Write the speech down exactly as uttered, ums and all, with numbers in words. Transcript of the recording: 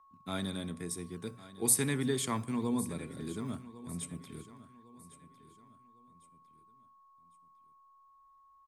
Aynen aynen P S G'de. O sene bile şampiyon olamadılar herhalde değil mi? Yanlış mı hatırlıyorum?